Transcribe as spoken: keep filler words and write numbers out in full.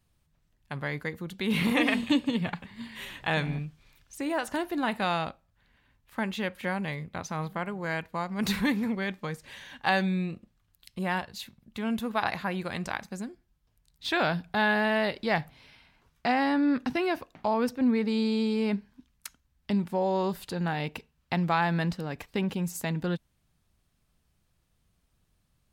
I'm very grateful to be here. yeah. Um, yeah. So yeah, it's kind of been like our friendship journey. That sounds very weird. Why am I doing a weird voice? Um, yeah. Do you want to talk about like how you got into activism? Sure. Uh, yeah. Um, I think I've always been really involved in like environmental, like thinking, sustainability.